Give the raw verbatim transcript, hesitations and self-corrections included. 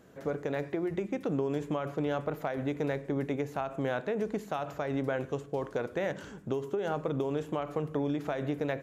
Network connectivity की, तो दोनों स्मार्टफोन यहाँ पर फाइव जी कनेक्टिविटी के साथ में आते हैं जो कि सात फाइव जी बैंड को सपोर्ट करते हैं। दोस्तों यहाँ पर दोनों smartphone truly five G connect